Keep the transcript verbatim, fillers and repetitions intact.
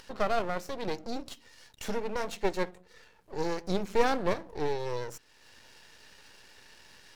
Bu karar verse bile ilk tribünden çıkacak e, infialle e,